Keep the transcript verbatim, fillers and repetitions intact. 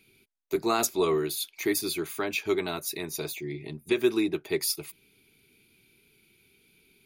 The Glassblowers traces her French Huguenots ancestry and vividly depicts the